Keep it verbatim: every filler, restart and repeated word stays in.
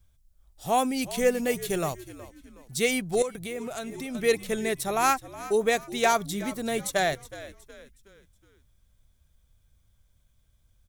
हम ई खेल नहि खेलब। जे ई बोर्ड गेम अन्तिम बेर खेलने छलाह ओ व्यक्ति आब जीवित नहि छथि।